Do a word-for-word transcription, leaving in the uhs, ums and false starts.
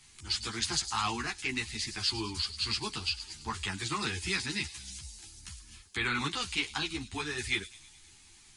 Los terroristas ahora que necesitan sus, sus votos. Porque antes no lo decías, nene. Pero en el momento que alguien puede decir,